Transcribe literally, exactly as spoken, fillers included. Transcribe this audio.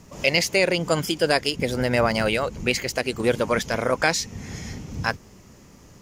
En este rinconcito de aquí, que es donde me he bañado yo, veis que está aquí cubierto por estas rocas.